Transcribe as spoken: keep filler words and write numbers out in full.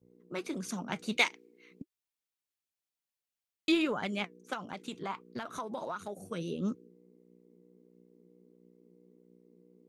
ไม่ถึงสองอาทิตย์อะที่อยู่อันเนี้ยสองอาทิตย์แล้วแล้วเขาบอกว่าเขาเคว้ง